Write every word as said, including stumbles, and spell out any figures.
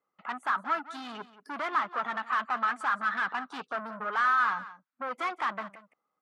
พันสามร้อยกีบคือได้หลายกว่าธนาคารประมาณ สามถึงห้าพัน กีบต่อหนึ่งดอลลาร์โดยแจ้งการดัง